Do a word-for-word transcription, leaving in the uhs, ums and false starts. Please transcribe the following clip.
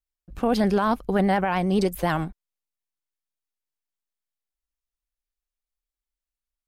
support and love whenever I needed them.